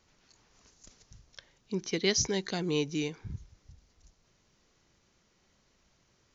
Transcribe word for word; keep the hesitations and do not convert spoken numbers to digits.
интересные комедии